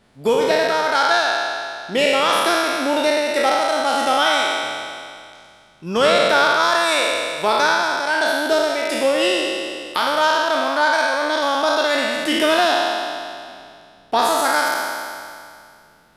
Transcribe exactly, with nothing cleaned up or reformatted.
ගොවිතැනකට අද මේ මාස්කම් මුණ දෙන්න වෙච්ච බරපතල පස්සේ තමයි නොයෙක් ආකාරයේ වගා කරන්න සූදානම් වෙච්ච ගොවි අනුරාධපුර මොණරාගල පොළොන්නරුව හම්බන්තොට වැනි දිස්ත්‍රික්කවල පස සකස්